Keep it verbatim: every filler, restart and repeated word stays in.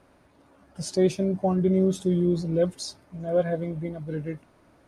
The station continues to use lifts, never having been upgraded.